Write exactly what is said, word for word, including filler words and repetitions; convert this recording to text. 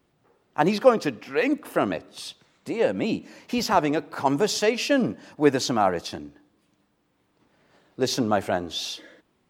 And he's going to drink from it. Dear me, he's having a conversation with a Samaritan. Listen, my friends,